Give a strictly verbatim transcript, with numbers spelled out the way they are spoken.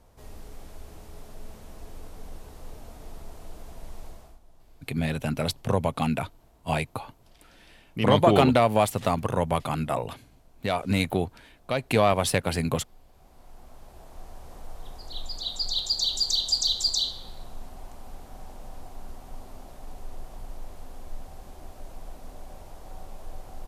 Me edetään tällaista propaganda-aikaa. Niin propagandaan vastataan propagandalla. Ja niin kuin kaikki on aivan sekaisin, koska